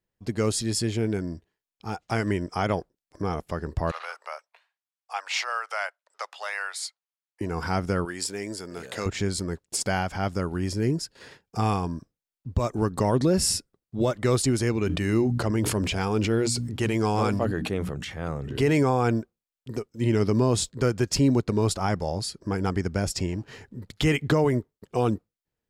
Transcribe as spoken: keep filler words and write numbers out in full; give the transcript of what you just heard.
the Ghosty decision, and I, I mean, I don't, I'm not a fucking part of it, but I'm sure that the players, you know, have their reasonings, and the yeah. coaches and the staff have their reasonings. Um, but regardless, what Ghosty was able to do coming from challengers, getting on, motherfucker came from challengers, getting on the, you know, the most, the, the team with the most eyeballs, might not be the best team, get it going on